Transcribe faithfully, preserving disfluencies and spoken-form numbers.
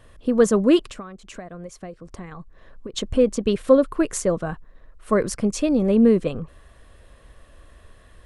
He was a week trying to tread on this fatal tail, which appeared to be full of quicksilver, for it was continually moving.